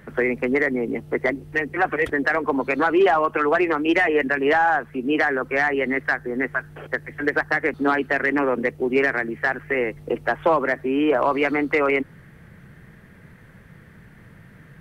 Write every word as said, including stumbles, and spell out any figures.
No soy ingeniera ni, ni especialista en el tema, pero intentaron como que no había otro lugar y no mira, y en realidad si mira lo que hay en esas en esa intersección de esas calles, no hay terreno donde pudiera realizarse estas obras, y obviamente hoy en